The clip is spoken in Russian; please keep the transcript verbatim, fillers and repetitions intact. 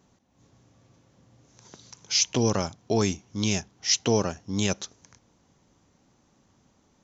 штора ой не штора нет